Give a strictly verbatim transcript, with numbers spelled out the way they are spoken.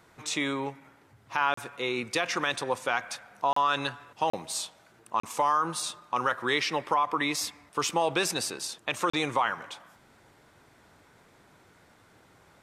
to have a detrimental effect on homes, on farms, on recreational properties, for small businesses, and for the environment.